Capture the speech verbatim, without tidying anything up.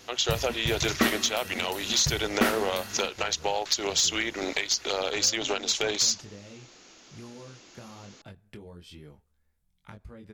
I thought he uh, did a pretty good job. You know, he, he stood in there, uh, that nice ball to a Swede when A C, uh, A C was right in his face. Today, your God adores you. I pray that